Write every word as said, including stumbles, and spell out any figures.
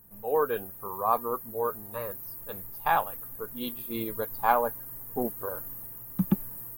Morden for Robert Morton Nance, and Talek for E G Retallick Hooper.